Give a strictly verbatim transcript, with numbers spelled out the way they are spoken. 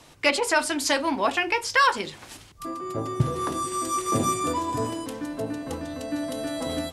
Get yourself some soap and water and get started.